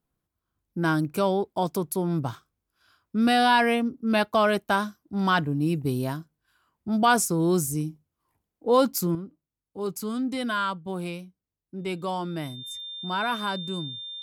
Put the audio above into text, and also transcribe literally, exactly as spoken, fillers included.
na nke ọtụtụ mba, mmegharị mmekọrịta mmadụ na ibe ya, mgbasa ozi, otu otu ndị na-abụghị ndị gọọmentị, mara ha dum.